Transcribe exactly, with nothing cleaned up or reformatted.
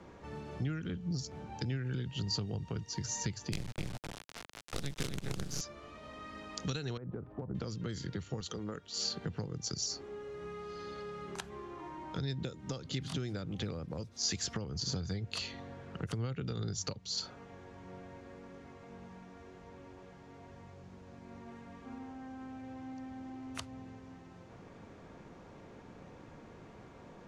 New religions, the new religions of one point sixteen. But anyway, that's what it does basically. Force converts your provinces. And it do, do, keeps doing that until about six provinces, I think, are converted, and then it stops.